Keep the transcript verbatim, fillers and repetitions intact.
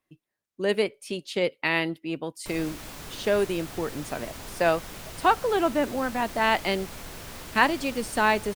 live it, teach it, and be able to show the importance of it. So talk a little bit more about that, and how did you decide to